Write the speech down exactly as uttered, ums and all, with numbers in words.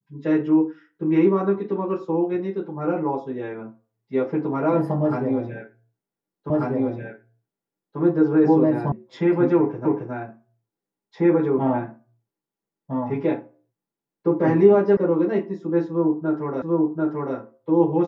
तुम चाहे जो, तुम यही मानो कि तुम अगर सोओगे नहीं तो तुम्हारा लॉस हो जाएगा, या फिर तुम्हारा मैं समझ हानि गया हो भाई, जाएगा। तो समझ हानि गया हो भाई। जाएगा। तुम्हें दस बजे वो मैं सोना है, समझ। छह बजे ठीक है। उठना उठना है, छह बजे उठना है। हाँ। हाँ। ठीक है। तो पहली ठीक है। बार जब करोगे ना इतनी सुबह सुबह उठना, थोड़ा सुबह उठना थोड़ा, तो हो